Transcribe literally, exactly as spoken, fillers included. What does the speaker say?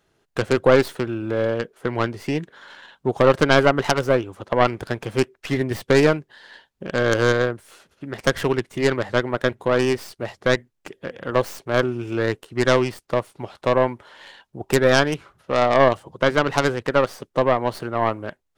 كافيه كويس في ال- في المهندسين، وقررت ان عايز اعمل حاجه زيه. فطبعا ده كان كافيه كبير نسبيا، آه، في- محتاج شغل كتير، محتاج مكان كويس، محتاج راس مال كبير اوي، ستاف محترم وكده يعني. فا اه فكنت عايز اعمل حاجه زي كده بس بطبع مصري نوعا ما.